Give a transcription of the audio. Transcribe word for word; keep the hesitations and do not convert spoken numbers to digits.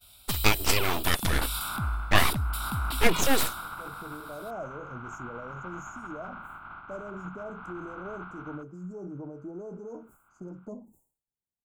at gmail dot com. It's just... preparado, es decir, a la defensiva, para evitar que el error que cometí yo, que cometió el otro, ¿cierto?,